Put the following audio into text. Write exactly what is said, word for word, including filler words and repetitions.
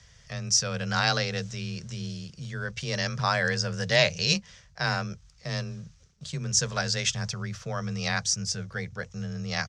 and so it annihilated the the European empires of the day, um, and human civilization had to reform in the absence of Great Britain and in the